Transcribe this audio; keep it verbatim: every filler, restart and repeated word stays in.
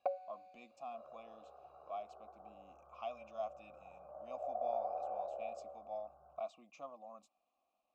are big-time players who I expect to be highly drafted in real football as well as fantasy football. Last week, Trevor Lawrence